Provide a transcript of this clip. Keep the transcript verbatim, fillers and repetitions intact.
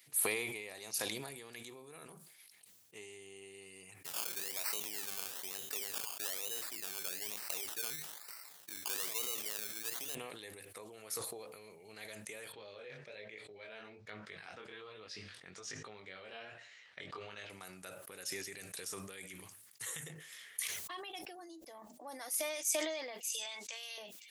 fue que Alianza Lima, que es un equipo peruano, eh, lo que pasó tuvo como un accidente con esos jugadores y como que algunos fallecieron. Y Colo-Colo, que es un equipo chileno, le prestó como esos jug- una cantidad de jugadores para que jugaran un campeonato, creo, o algo así. Entonces como que ahora hay como una hermandad, por así decir, entre esos dos equipos. Ah, mira, qué bonito. Bueno, sé, sé lo del accidente